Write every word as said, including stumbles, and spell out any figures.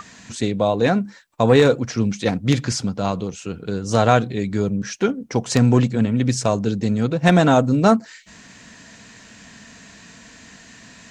Rusya'yı bağlayan havaya uçurulmuştu. Yani bir kısmı daha doğrusu e, zarar e, görmüştü. Çok sembolik önemli bir saldırı deniyordu. Hemen ardından